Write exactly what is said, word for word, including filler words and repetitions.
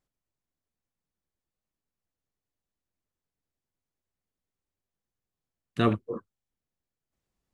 طب